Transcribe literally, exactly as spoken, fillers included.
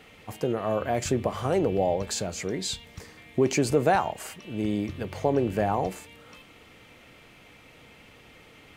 Often are actually behind the wall accessories, which is the valve, the, the plumbing valve.